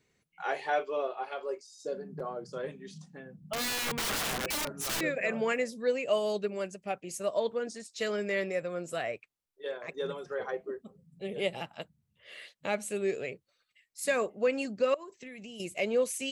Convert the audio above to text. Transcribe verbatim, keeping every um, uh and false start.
I have uh, I have like seven dogs, so I understand. Oh my God, too. And one is really old, and one's a puppy. So the old one's just chilling there, and the other one's like, yeah, the other one's very hyper. Yeah, yeah, absolutely. So when you go through these, and you'll see